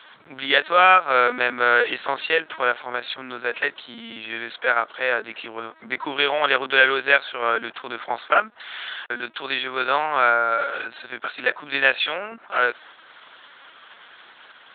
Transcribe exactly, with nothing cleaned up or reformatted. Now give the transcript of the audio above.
obligatoire, euh, même euh, essentiel pour la formation de nos athlètes qui, je l'espère, après euh, découvrir, découvriront les routes de la Lozère sur euh, le Tour de France Femmes. Euh, le Tour des Gévaudan, euh, ça fait partie de la Coupe des Nations. Euh,